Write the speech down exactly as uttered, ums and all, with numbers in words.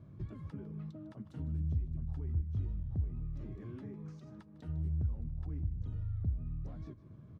I'm too legit to quit, legit to quit. Hitting licks, it come quick. Watch it.